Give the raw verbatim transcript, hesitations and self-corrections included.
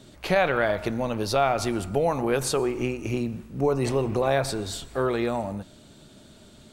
cataract in one of his eyes he was born with, so he, he wore these little glasses early on.